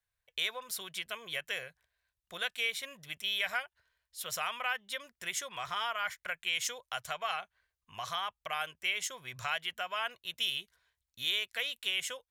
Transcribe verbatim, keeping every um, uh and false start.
एवं सूचितं यत् पुलकेशिन् द्वितीयः स्वसाम्राज्यं त्रिषु महाराष्ट्रकेषु अथवा महाप्रान्तेषु विभाजितवान् इति एकैकेषु